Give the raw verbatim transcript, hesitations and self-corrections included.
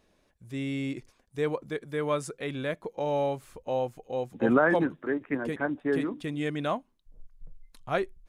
The there there, there was a lack of of of. The of line com- is breaking. Can, I can't hear can, you. Can you hear me now? Hi.